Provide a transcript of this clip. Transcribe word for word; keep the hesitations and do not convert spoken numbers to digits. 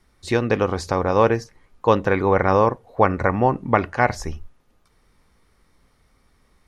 de los restauradores contra el gobernador Juan Ramón Balcarce.